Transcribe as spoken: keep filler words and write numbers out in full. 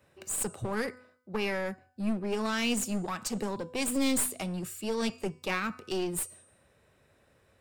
support where you realize you want to build a business and you feel like the gap is